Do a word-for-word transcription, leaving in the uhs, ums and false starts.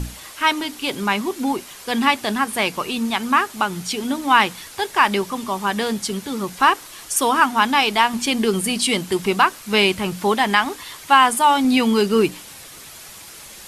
hai mươi kiện máy hút bụi, gần hai tấn hạt dẻ có in nhãn mác bằng chữ nước ngoài, tất cả đều không có hóa đơn chứng từ hợp pháp. Số hàng hóa này đang trên đường di chuyển từ phía Bắc về thành phố Đà Nẵng và do nhiều người gửi